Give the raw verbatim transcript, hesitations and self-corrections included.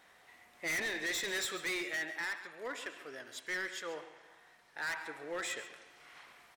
And in addition, this would be an act of worship for them, a spiritual act of worship.